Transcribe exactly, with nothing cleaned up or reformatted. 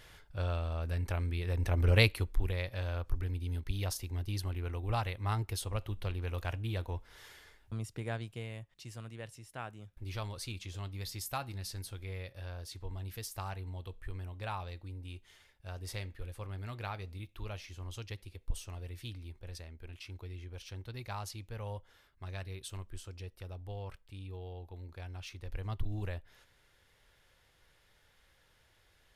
uh, da, entrambi, da entrambe le orecchie, oppure uh, problemi di miopia, astigmatismo a livello oculare, ma anche e soprattutto a livello cardiaco. Mi spiegavi che ci sono diversi stadi? Diciamo sì, ci sono diversi stadi, nel senso che uh, si può manifestare in modo più o meno grave, quindi ad esempio le forme meno gravi, addirittura ci sono soggetti che possono avere figli, per esempio nel cinque dieci per cento dei casi, però magari sono più soggetti ad aborti o comunque a nascite premature.